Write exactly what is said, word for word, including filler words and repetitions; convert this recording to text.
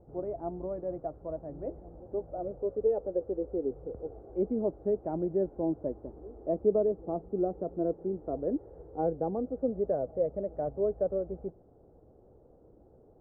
করে এমব্রয়ডারি কাজ করা থাকবে। তো আমি প্রতিটাই আপনাদেরকে দেখিয়ে দিচ্ছি। এটি হচ্ছে কামিজের ফ্রন্ট সাইডটা, একেবারে ফার্স্ট টু লাস্ট আপনারা প্রিন্ট পাবেন। আর দামান পোষণ যেটা আছে এখানে কাটওয়ার্ক কাটওয়ার্কে কি